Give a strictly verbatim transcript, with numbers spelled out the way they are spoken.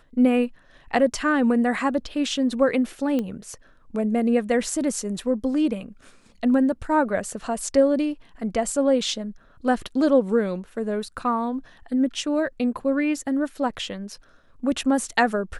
nay, at a time when their habitations were in flames, when many of their citizens were bleeding, and when the progress of hostility and desolation left little room for those calm and mature inquiries and reflections which must ever